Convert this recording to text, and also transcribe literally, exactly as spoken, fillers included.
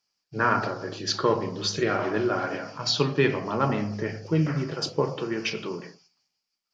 Nata per gli scopi industriali dell'area, assolveva malamente quelli di trasporto viaggiatori.